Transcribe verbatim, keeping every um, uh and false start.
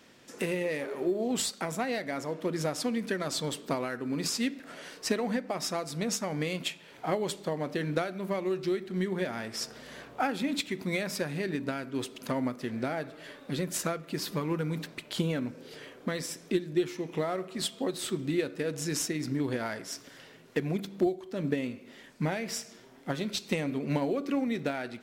É, os, as A I Hs, autorização de internação hospitalar do município, serão repassados mensalmente ao Hospital Maternidade no valor de oito mil reais. A gente que conhece a realidade do Hospital Maternidade, a gente sabe que esse valor é muito pequeno, mas ele deixou claro que isso pode subir até a dezesseis mil reais. É muito pouco também, mas a gente tendo uma outra unidade